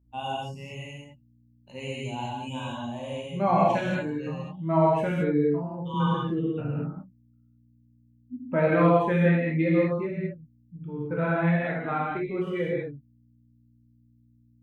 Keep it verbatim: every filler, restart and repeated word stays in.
अरे याद नहीं आ रहा है। मैं ऑप्शन दे देता हूँ मैं ऑप्शन दे देता हूँ उसमें से चूज करना। पहला ऑप्शन है इंडियन ओशियन, दूसरा है अटलांटिक ओशियन,